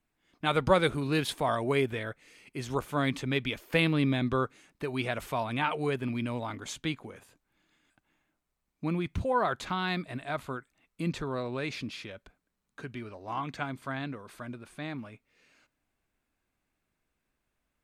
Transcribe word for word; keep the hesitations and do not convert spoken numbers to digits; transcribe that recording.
Now, the brother who lives far away there is referring to maybe a family member that we had a falling out with and we no longer speak with. When we pour our time and effort into a relationship, could be with a longtime friend or a friend of the family,